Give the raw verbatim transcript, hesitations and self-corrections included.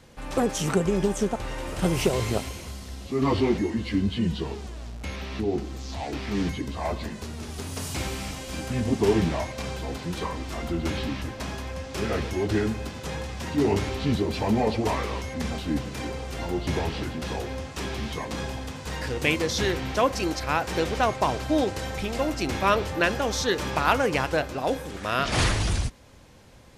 让几个人都知道，他就笑一笑。所以那时候有一群记者就跑去警察局，逼不得已啊，找局长谈这件事情。原来隔天就有记者传话出来了，警察是一局了，他都知道谁去找局长了。可悲的是，找警察得不到保护，屏东警方难道是拔了牙的老虎吗？